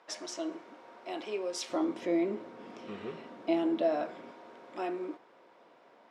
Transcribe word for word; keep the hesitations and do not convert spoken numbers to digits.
And he was from Fyn. Mm-hmm. And uh, my